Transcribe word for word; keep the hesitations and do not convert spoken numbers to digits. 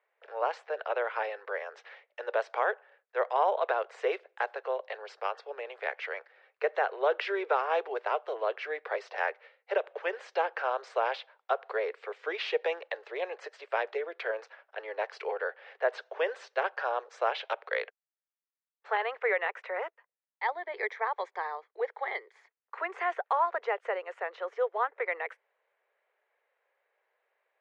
Less than other high-end brands. And the best part? They're all about safe, ethical, and responsible manufacturing. Get that luxury vibe without the luxury price tag. Hit up quince.com slash upgrade for free shipping and three sixty-five day returns on your next order. That's quince.com slash upgrade. Planning for your next trip? Elevate your travel style with Quince. Quince has all the jet-setting essentials you'll want for your next...